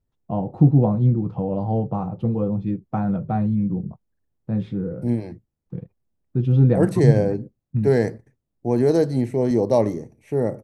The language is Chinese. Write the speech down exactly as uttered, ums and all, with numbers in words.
哦，酷酷往印度投，然后把中国的东西搬了搬印度嘛。但是，嗯。对，这就是两而方面。且嗯对，我觉得你说有道理，是